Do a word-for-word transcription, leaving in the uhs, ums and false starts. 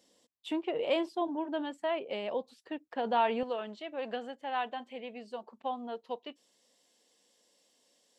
Çünkü en son burada mesela, eee, otuz kırk kadar yıl önce böyle gazetelerden televizyon kuponla toplayıp